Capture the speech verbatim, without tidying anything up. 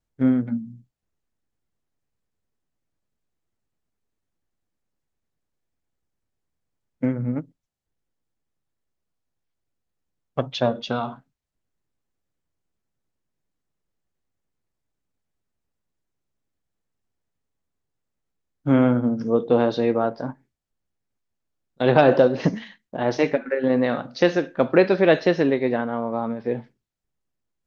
हम्म हम्म। हम्म हम्म। अच्छा अच्छा। हम्म हम्म, वो तो है, सही बात है। अरे भाई तब ऐसे कपड़े लेने अच्छे से, कपड़े तो फिर अच्छे से लेके जाना होगा हमें फिर।